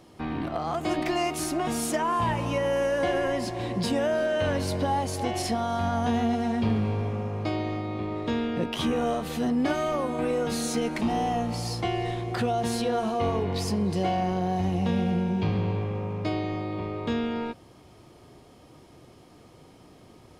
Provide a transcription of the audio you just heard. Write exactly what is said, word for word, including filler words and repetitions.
All the glitz messiahs just pass the time, a cure for no real sickness, cross your hopes and die.